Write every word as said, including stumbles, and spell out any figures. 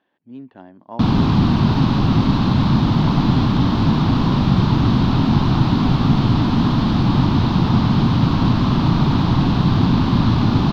Meantime, all